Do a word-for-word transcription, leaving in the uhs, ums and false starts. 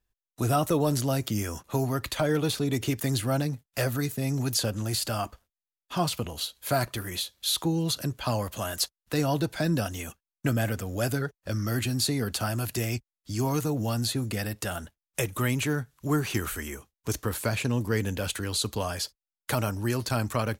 Without the ones like you, who work tirelessly to keep things running, everything would suddenly stop. Hospitals, factories, schools, and power plants, they all depend on you. No matter the weather, emergency, or time of day, you're the ones who get it done. At Grainger, we're here for you with professional-grade industrial supplies. Count on real-time product